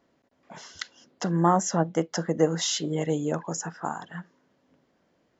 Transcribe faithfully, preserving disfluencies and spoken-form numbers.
Tommaso ha detto che devo scegliere io cosa fare.